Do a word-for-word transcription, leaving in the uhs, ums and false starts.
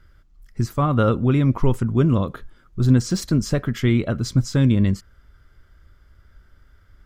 His father, William Crawford Winlock, was an assistant secretary at the Smithsonian Institution.